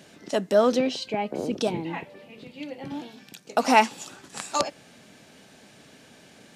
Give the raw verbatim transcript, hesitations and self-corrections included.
The builder strikes again. Okay. Oh.